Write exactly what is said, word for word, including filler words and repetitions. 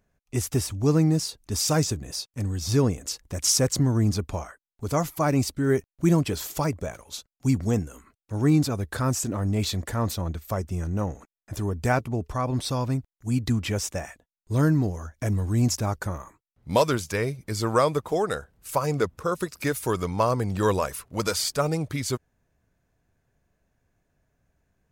It's this willingness, decisiveness, and resilience that sets Marines apart. With our fighting spirit, we don't just fight battles, we win them. Marines are the constant our nation counts on to fight the unknown. And through adaptable problem solving, we do just that. Learn more at marines dot com. Mother's Day is around the corner. Find the perfect gift for the mom in your life with a stunning piece of